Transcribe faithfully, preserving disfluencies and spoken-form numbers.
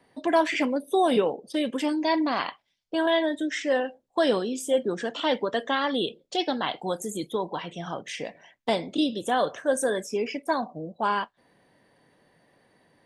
不知道是什么作用，所以不是很敢买。另外呢，就是会有一些，比如说泰国的咖喱，这个买过，自己做过，还挺好吃。本地比较有特色的其实是藏红花，